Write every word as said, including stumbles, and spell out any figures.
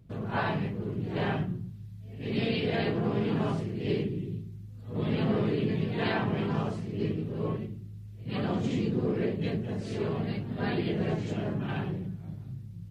Pane, tu chiediamo, venite per noi i nostri debiti, come noi rimettiamo i nostri debitori, e non ci indurre in tentazione, ma liberaci dal male.